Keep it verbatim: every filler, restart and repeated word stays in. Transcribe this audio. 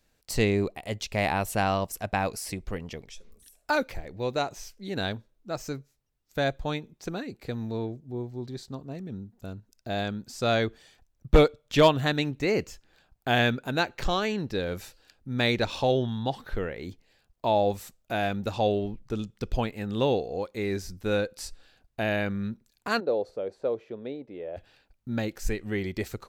to educate ourselves about super injunctions. Okay, well, that's, you know, that's a fair point to make, and we'll we'll, we'll just not name him then. Um, so, but John Hemming did, um, and that kind of made a whole mockery of um, the whole the the point in law is that, um, and also social media makes it really difficult